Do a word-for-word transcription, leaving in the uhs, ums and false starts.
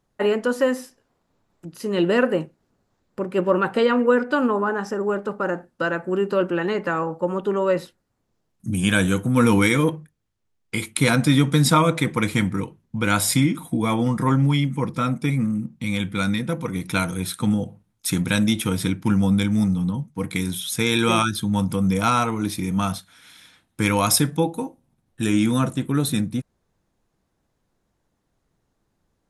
Haría entonces sin el verde, porque por más que haya un huerto, no van a ser huertos para, para cubrir todo el planeta, o como tú lo ves. Mira, yo como lo veo, es que antes yo pensaba que, por ejemplo, Brasil jugaba un rol muy importante en, en el planeta, porque claro, es como siempre han dicho, es el pulmón del mundo, ¿no? Porque es selva, Sí. es un montón de árboles y demás. Pero hace poco leí un artículo científico